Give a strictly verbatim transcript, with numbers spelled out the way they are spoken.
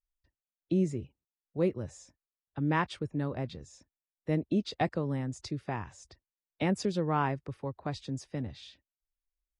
Easy, weightless, a match with no edges. Then each echo lands too fast. Answers arrive before questions finish.